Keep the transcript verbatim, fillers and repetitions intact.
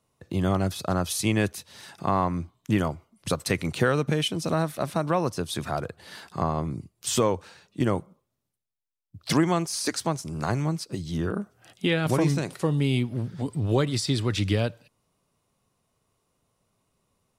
you know, and I've and I've seen it, um, you know, because I've taken care of the patients, and I've I've had relatives who've had it. Um, so, you know, three months, six months, nine months, a year. Yeah. What from, do you think? For me, w- what you see is what you get.